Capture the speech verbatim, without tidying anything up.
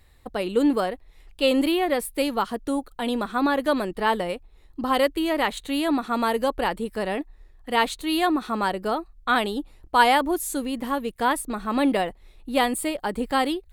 पैलूंवर केंद्रीय रस्ते वाहतूक आणि महामार्ग मंत्रालय, भारतीय राष्ट्रीय महामार्ग प्राधिकरण, राष्ट्रीय महामार्ग आणि पायाभूत सुविधा विकास महामंडळ यांचे अधिकारी